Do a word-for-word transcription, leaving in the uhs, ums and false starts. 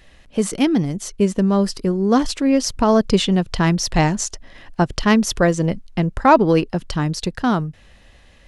His Eminence is the most illustrious politician of times past, of times present, and probably of times to come.